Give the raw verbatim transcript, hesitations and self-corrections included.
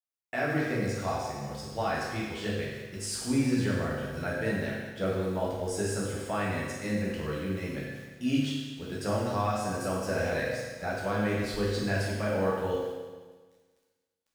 Everything is costing more: supplies, people, shipping. It squeezes your margins, and I've been there, juggling multiple systems for finance, inventory, you name it, each with its own costs and its own set of headaches. That's why I made the switch to NetSuite by Oracle.